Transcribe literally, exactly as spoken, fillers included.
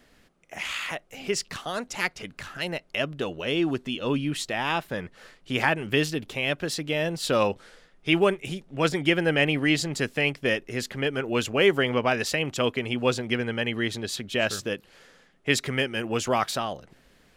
his contact had kind of ebbed away with the O U staff, and he hadn't visited campus again, so he wouldn't he wasn't giving them any reason to think that his commitment was wavering, but by the same token, he wasn't giving them any reason to suggest sure. that his commitment was rock solid.